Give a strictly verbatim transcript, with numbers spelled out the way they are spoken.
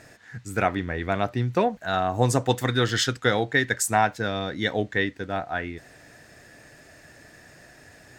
Zdravíme Ivana týmto. Uh, Honza potvrdil, že všetko je OK, tak snáď uh, je OK teda aj